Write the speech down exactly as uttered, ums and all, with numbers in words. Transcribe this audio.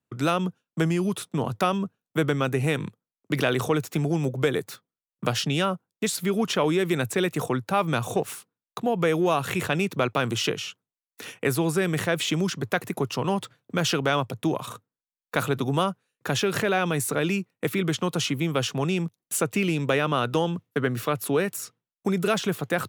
גודלם, במהירות תנועתם ובמדיהם, בגלל יכולת תמרון מוגבלת. והשנייה, יש סבירות שהאויב ינצל את יכולתיו מהחוף, כמו באירוע הכי חנית ב-אלפיים ושש. אזור זה מחייב שימוש בטקטיקות שונות מאשר בים הפתוח. כך לדוגמה, כאשר חיל הים הישראלי הפעיל בשנות ה-שבעים וה-שמונים סטיליים בים האדום ובמפרץ סואץ, הוא נדרש לפתח